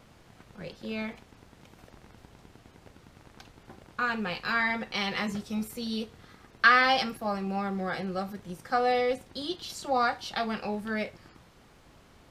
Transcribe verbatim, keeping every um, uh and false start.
right here on my arm. And as you can see, I am falling more and more in love with these colors. Each swatch, I went over it